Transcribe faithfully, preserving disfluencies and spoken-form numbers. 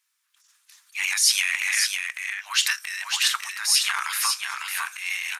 E aí assim é, assim é, mostra, mostra muito assim a família, é,